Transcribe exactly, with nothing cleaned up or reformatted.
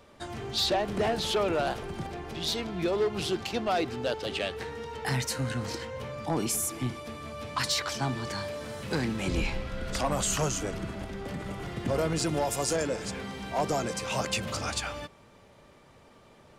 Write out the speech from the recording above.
Senden sonra bizim yolumuzu kim aydınlatacak? Ertuğrul o ismi açıklamadan ölmeli. Sana söz veriyorum. Töremizi muhafaza edeceğim. Adaleti hakim kılacağım.